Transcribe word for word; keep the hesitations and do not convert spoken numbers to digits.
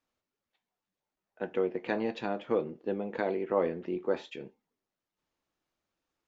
A doedd y caniatâd hwn ddim yn cael ei roi yn ddigwestiwn.